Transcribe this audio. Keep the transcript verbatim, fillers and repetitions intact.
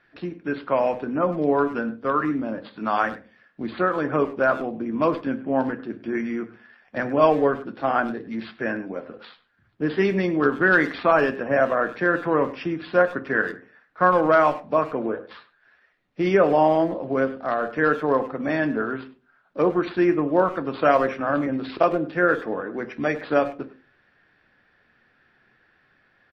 keep this call to no more than thirty minutes tonight. We certainly hope that will be most informative to you and well worth the time that you spend with us. This evening, we're very excited to have our Territorial Chief Secretary, Colonel Ralph Bukowitz. He, along with our territorial commanders, oversee the work of the Salvation Army in the Southern Territory, which makes up the